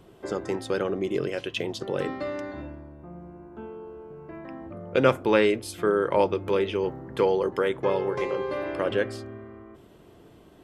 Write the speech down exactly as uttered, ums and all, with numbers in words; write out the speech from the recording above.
something so I don't immediately have to change the blade. Enough blades for all the blades you'll dull or break while working on projects.